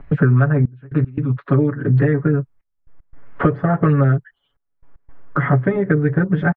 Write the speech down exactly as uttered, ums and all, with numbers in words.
في المنهج بشكل جديد والتطور الإبداعي وكده. فبصراحة كنا حرفيا كانت ذكريات مش